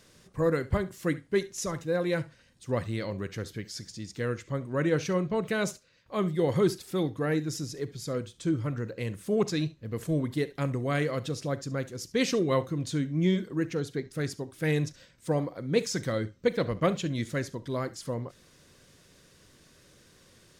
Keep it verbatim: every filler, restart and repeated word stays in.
Proto-punk, freak beat, psychedelia. It's right here on Retrospect sixties Garage Punk radio show and podcast. I'm your host, Phil Gray. This is episode two hundred forty. And before we get underway, I'd just like to make a special welcome to new Retrospect Facebook fans from Mexico. Picked up a bunch of new Facebook likes from